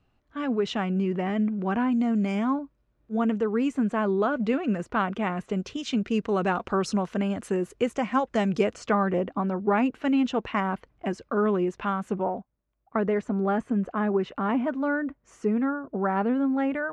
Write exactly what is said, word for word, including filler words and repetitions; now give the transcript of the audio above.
I wish I knew then what I know now. One of the reasons I love doing this podcast and teaching people about personal finances is to help them get started on the right financial path as early as possible. Are there some lessons I wish I had learned sooner rather than later?